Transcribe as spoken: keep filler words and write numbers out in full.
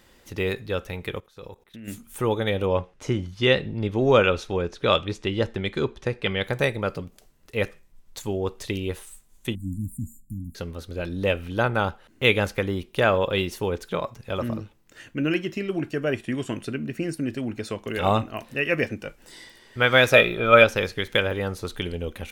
till det jag tänker också. Och mm. frågan är då tio nivåer av svårighetsgrad. Visst, det är jättemycket att upptäcka, men jag kan tänka mig att de ett, två, tre, fyra som, vad ska man säga, levlarna är ganska lika och i svårighetsgrad i alla fall. Mm. Men de lägger till olika verktyg och sånt, så det, det finns nog lite olika saker att göra. Ja. Men, ja, jag, jag vet inte. Men vad jag säger, vad jag säger, skulle vi spela här igen så skulle vi nog kanske